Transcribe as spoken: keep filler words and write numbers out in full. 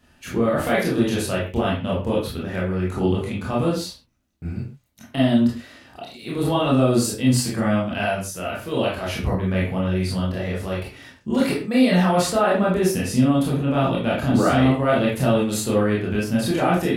which were effectively just like blank notebooks, but they had really cool looking covers. Mm-hmm. And it was one of those Instagram ads that I feel like I should probably make one of these one day of like, look at me and how I started my business. You know what I'm talking about? Like that kind of right. stuff, right? Like telling the story of the business, which I think